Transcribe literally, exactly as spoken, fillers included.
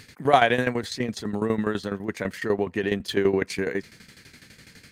Right, and then we've seen some rumors, which I'm sure we'll get into, which uh,